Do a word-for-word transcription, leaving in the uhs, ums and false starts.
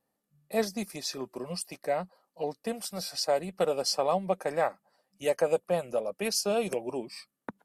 És difícil pronosticar el temps necessari per a dessalar un bacallà, ja que depèn de la peça i del gruix.